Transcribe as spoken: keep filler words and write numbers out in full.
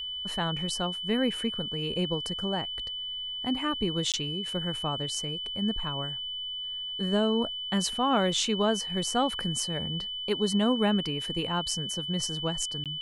found herself very frequently able to collect, and happy was she, for her father's sake, in the power. Though, as far as she was herself concerned, it was no remedy for the absence of Missus Weston.